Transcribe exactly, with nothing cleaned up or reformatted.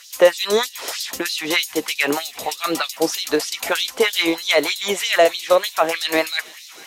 aux États-Unis. Le sujet était également au programme d'un conseil de sécurité réuni à l'Élysée à la mi-journée par Emmanuel Macron.